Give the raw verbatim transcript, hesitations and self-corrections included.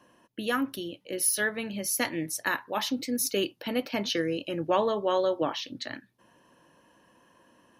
Bianchi is serving his sentence at Washington State Penitentiary in Walla Walla, Washington.